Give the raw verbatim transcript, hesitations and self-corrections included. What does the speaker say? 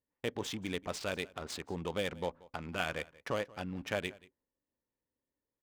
È possibile passare al secondo verbo, andare, cioè annunciare